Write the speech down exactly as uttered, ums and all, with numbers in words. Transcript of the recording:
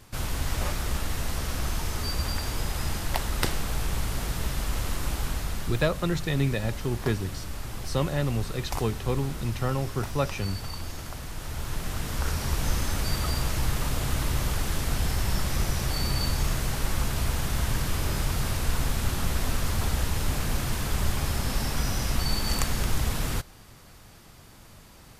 Without understanding the actual physics, some animals exploit total internal reflection